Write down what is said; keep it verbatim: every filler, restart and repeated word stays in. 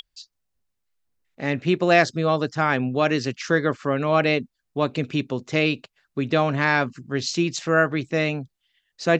And people ask me all the time, what is a trigger for an audit? What can people take? We don't have receipts for everything. So I